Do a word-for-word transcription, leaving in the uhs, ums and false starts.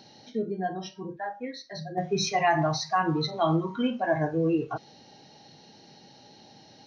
Els ordinadors portàtils es beneficiaran dels canvis en el nucli per a reduir el